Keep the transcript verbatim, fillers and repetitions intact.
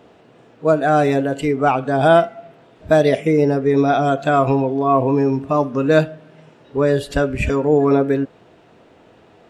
والآية التي بعدها فرحين بما آتاهم الله من فضله ويستبشرون بال